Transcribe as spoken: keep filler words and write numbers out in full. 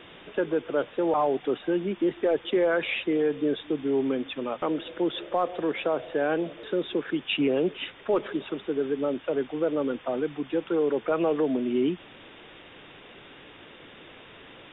de traseu a autostrăzii este aceeași din studiul menționat. Am spus patru șase ani sunt suficienți, pot fi surse de finanțare guvernamentale, bugetul european al României